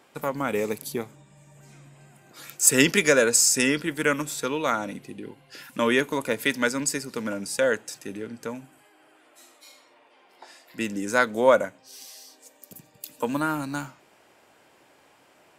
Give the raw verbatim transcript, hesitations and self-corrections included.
pra amarela aqui, ó. Sempre, galera, sempre virando o celular, entendeu? Não, eu ia colocar efeito, mas eu não sei se eu tô mirando certo, entendeu? Então... beleza, agora... vamos na... na...